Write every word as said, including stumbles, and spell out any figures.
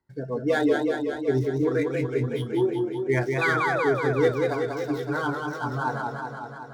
ferroviario que discurre entre Moscú, Riazán, Samara.